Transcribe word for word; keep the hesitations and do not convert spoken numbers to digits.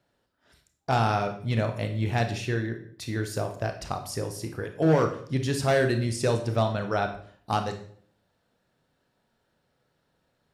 Uh, you know, and you had to share your, to yourself that top sales secret, or you just hired a new sales development rep on the